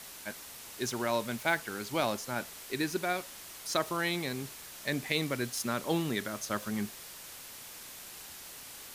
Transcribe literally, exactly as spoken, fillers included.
That is a relevant factor as well. It's not. It is about suffering and and pain, but it's not only about suffering and